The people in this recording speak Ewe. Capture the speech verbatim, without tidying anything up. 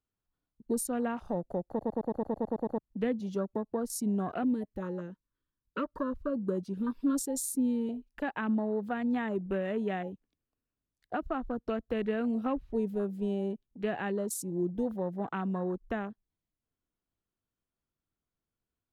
Kposɔla xɔ kɔkɔkɔkɔkɔkɔ ɖe dzidzɔkpɔkpɔ si nɔ eme ta la, ekɔ eƒe gbedzixexlẽ sesɛ̃e ke amewo va nyae be eyae. Eƒe aƒetɔ te ɖe eŋu heƒoe vevie ɖe ale si wòdo vɔvɔ̃ amewo ta.